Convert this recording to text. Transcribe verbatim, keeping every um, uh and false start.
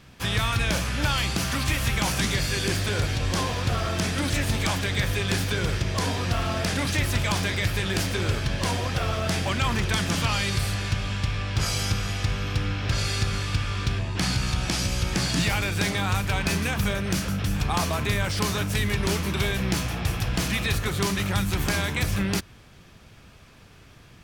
Diane, nein, du stehst nicht auf der Gästeliste. Oh nein. Du stehst nicht auf der Gästeliste. Oh nein. Du stehst nicht auf der Gästeliste. Oh nein. Und auch nicht dein Plus eins. Ja, der Sänger hat einen Neffen, aber der ist schon seit zehn Minuten drin. Die Diskussion, die kannst du vergessen.